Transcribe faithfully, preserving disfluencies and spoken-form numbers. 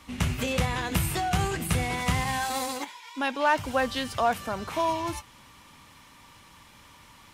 that I'm so down. My black wedges are from Kohl's.